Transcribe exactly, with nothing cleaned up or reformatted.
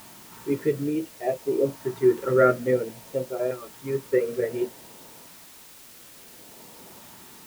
We could meet at the Institute around noon, since I have a few things I need to do.